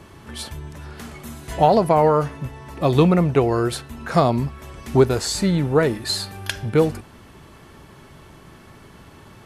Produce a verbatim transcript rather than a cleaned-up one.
All of our aluminum doors come with a C-race built